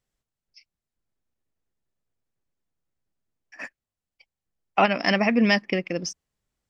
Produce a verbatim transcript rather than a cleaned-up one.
أو انا انا بحب الماث كده كده بس.